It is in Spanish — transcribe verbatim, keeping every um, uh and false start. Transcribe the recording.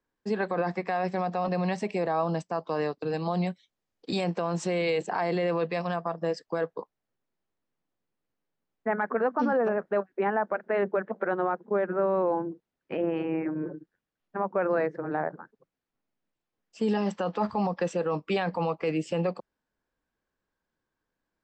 Si recordás que cada vez que él mataba a un demonio se quebraba una estatua de otro demonio y entonces a él le devolvían una parte de su cuerpo. sea, me acuerdo cuando le devolvían la parte del cuerpo, pero no me acuerdo, eh, no me acuerdo de eso, la verdad. Sí, las estatuas como que se rompían, como que diciendo